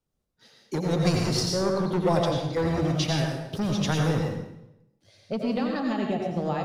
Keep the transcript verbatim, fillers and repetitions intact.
It will be hysterical to watch and dare you to chat. Please chime in. If you don't know how to get to the library,